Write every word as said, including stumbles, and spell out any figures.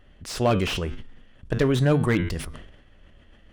sluggishly, but there was no great difference.